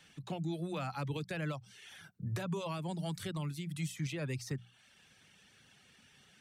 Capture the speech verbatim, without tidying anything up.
kangourou à, à bretelles. Alors, d'abord, avant de rentrer dans le vif du sujet avec cette